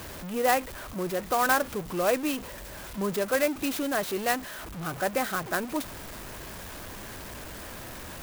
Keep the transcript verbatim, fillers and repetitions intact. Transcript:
गिरायक म्हज्या तोंडार थुंकलोय बी. म्हजे कडेन टिश्यू नाशिल्ल्यान म्हाका तें हातान पुस